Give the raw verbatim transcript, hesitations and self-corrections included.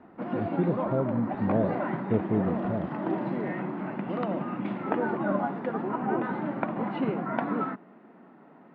They should have called them small, especially the test. 그렇지.